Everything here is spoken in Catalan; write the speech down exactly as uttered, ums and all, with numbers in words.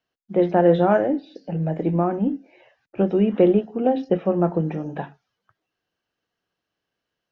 Des d'aleshores, el matrimoni produí pel·lícules de forma conjunta.